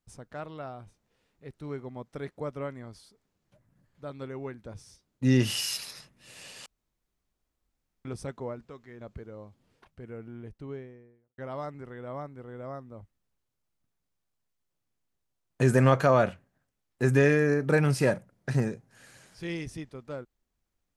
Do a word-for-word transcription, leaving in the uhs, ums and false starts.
sacarlas, estuve como tres, cuatro años dándole vueltas. Y... Lo saco al toque, era, pero, pero le estuve grabando y regrabando y regrabando. Es de no acabar. Es de renunciar. Sí, sí, total.